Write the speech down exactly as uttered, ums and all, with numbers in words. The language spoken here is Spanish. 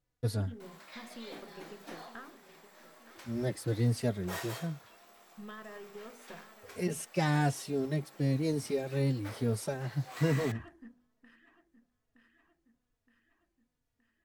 Esa, Sí, porque dice, ah, una experiencia religiosa. maravillosa. Es casi una experiencia religiosa.